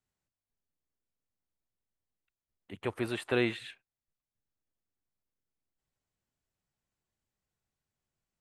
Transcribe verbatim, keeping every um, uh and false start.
E que eu fiz os três.